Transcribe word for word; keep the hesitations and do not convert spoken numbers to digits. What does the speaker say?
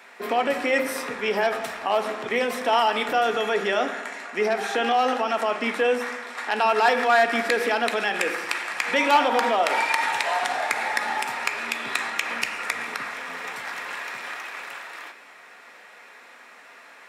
For the kids, we have our real star, Anita, is over here. We have Shanol, one of our teachers, and our live wire teacher, Sienna Fernandez. Big round of applause.